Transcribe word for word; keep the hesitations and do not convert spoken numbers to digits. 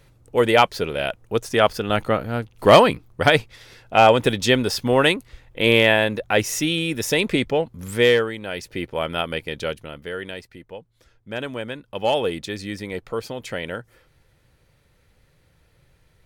Or the opposite of that. What's the opposite of not grow- uh, growing, right? I uh, went to the gym this morning, and I see the same people, very nice people. I'm not making a judgment on very nice people, men and women of all ages using a personal trainer.